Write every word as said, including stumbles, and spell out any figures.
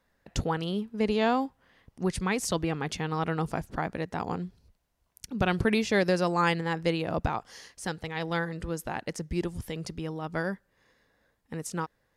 twenty video, which might still be on my channel. I don't know if I've privated that one, but I'm pretty sure there's a line in that video about something I learned was that it's a beautiful thing to be a lover, and it's not